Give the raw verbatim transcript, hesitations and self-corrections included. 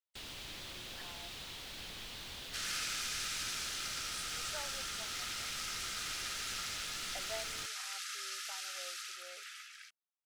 And then you have to find a way to get